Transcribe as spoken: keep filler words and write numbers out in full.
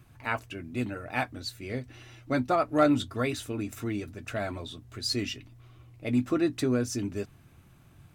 after-dinner atmosphere when thought runs gracefully free of the trammels of precision, and he put it to us in this